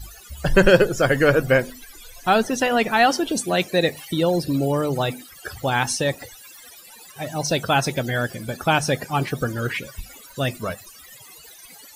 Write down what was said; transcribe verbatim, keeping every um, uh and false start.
Sorry, go ahead, Ben. I was gonna say, like, I also just like that it feels more like classic. I'll say classic American, but classic entrepreneurship. Like, right.